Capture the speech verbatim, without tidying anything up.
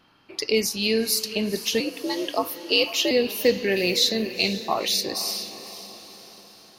It is used in the treatment of atrial fibrillation in horses.